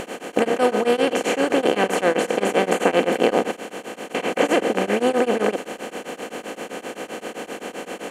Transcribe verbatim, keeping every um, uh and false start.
that the way to the answers is inside of you. Is it really, really